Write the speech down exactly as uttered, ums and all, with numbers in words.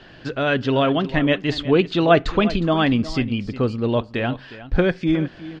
Uh, July first came out this week. July twenty-ninth in Sydney because of the lockdown. Perfume